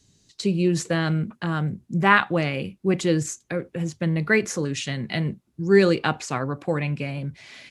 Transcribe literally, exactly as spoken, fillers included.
to use them um, that way, which is uh, has been a great solution and really ups our reporting game.